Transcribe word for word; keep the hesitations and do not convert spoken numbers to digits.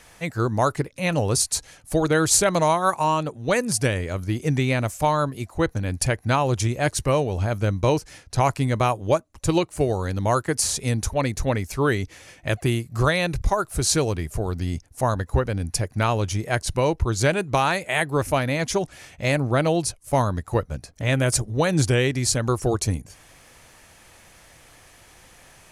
Anchor market analysts for their seminar on Wednesday of the Indiana Farm Equipment and Technology Expo. We'll have them both talking about what to look for in the markets in twenty twenty-three at the Grand Park facility for the Farm Equipment and Technology Expo, presented by Agra Financial and Reynolds Farm Equipment. And that's Wednesday, December fourteenth.